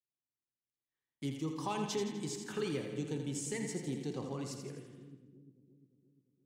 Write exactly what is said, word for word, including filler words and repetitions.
If your conscience is clear, you can be sensitive to the Holy Spirit.